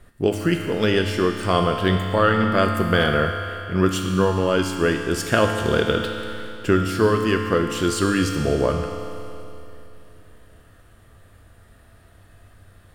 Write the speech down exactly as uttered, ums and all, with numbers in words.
will frequently issue a comment inquiring about the manner in which the normalized rate is calculated to ensure the approach is a reasonable one.